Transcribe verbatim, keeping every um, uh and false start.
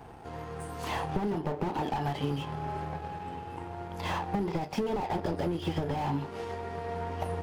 wannan babban al'amari ne wanda da tun yana ɗan ƙanƙani kika gaya mu